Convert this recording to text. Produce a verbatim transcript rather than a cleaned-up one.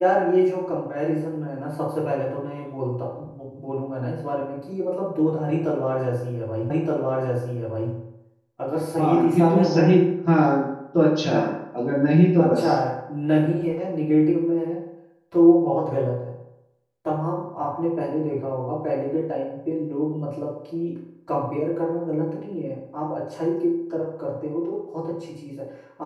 यार ये जो कंपैरिजन है ना, सबसे पहले तो मैं ये बोलता बो, बोलूंगा ना इस बारे में कि ये मतलब दो धारी तलवार जैसी है भाई, धारी तलवार जैसी है भाई। अगर सही हाँ कि दिशा तुम में हो, सही। हाँ तो अच्छा है, हाँ, अगर नहीं तो अच्छा बस। है, नहीं है निगेटिव में है तो वो बहुत गलत है। तमाम आपने पहले देखा होगा, पहले के टाइम पे लोग मतलब कि कंपेयर करना गलत नहीं है, आप अच्छाई की तरफ करते हो तो बहुत अच्छी चीज़ है।